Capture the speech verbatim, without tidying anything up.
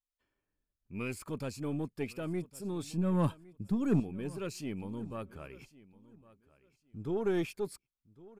息子たちの持ってきたみっつの品はどれも珍しいものばかり。どれ一つ